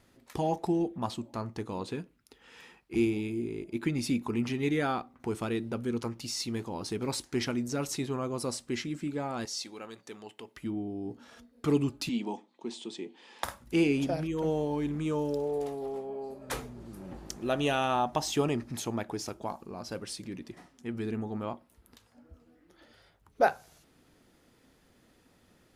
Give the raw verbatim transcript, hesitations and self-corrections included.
poco ma su tante cose. E, e quindi sì, con l'ingegneria puoi fare davvero tantissime cose, però specializzarsi su una cosa specifica è sicuramente molto più produttivo, questo sì. E il Certo. mio, il mio, la mia passione, insomma, è questa qua, la cyber security, e vedremo come va. Beh,